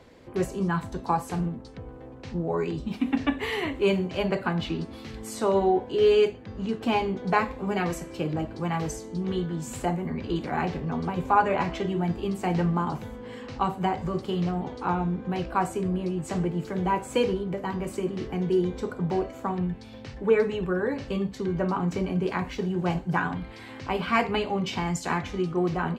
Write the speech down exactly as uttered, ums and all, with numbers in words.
It was enough to cause some worry in in the country. So it you can back when I was a kid, like when I was maybe seven or eight, or I don't know, my father actually went inside the mouth of that volcano. Um, my cousin married somebody from that city, Batangas City, and they took a boat from where we were into the mountain, and they actually went down. I had my own chance to actually go down